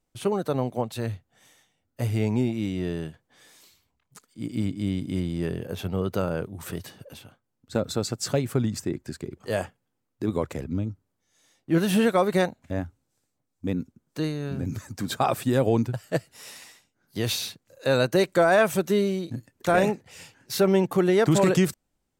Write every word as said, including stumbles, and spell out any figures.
personligt, der er nogen grund til at hænge i, øh, i, i, i øh, altså noget, der er ufedt. Altså. Så, så, så tre forliste ægteskaber? Ja. Det vil vi godt kalde dem, ikke? Jo, det synes jeg godt, vi kan. Ja. Men, det, øh... men du tager fjerde runde. Yes. Eller det gør jeg, fordi der er ja. en, som min kollega... Du skal Paul... gifte